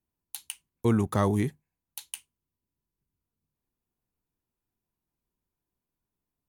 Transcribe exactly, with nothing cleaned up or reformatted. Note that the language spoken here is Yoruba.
olùkàwé